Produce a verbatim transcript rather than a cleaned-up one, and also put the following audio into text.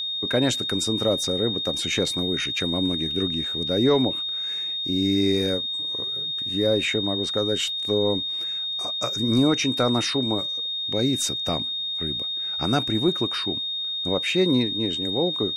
Конечно, концентрация рыбы там существенно выше, чем во многих других водоемах. И я еще могу сказать, что не очень-то она шума боится там, рыба. Она привыкла к шуму. Но вообще Нижняя Волга